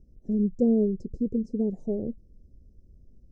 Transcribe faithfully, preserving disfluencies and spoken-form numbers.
I am dying to peep into that hole.